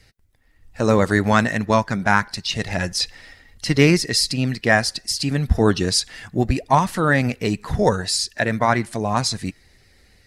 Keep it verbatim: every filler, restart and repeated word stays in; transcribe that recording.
Hello everyone, and welcome back to Chitheads. Today's esteemed guest, Stephen Porges, will be offering a course at Embodied Philosophy.